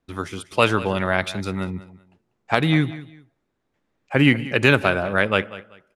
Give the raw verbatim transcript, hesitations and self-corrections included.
versus pleasurable interactions, and then how do you how do you identify that, right? Like